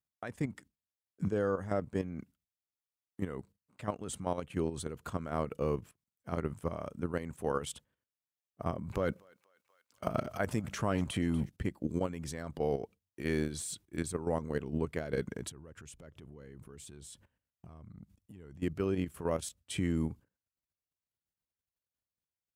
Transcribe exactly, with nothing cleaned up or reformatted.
I think there have been, you know, countless molecules that have come out of out of uh, the rainforest, uh, but uh, I think trying to pick one example is is a wrong way to look at it. It's a retrospective way versus, um, you know, the ability for us to